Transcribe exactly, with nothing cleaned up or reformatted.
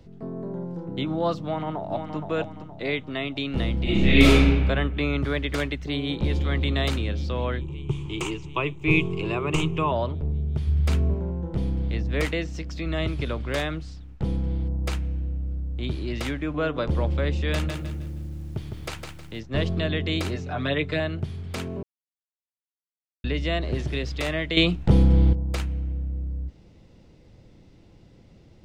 He was born on October eighth, nineteen ninety-three. Currently in twenty twenty-three, he is twenty-nine years old. He is five feet eleven inches tall. His weight is sixty-nine kilograms. He is YouTuber by profession. His nationality is American. Religion is Christianity.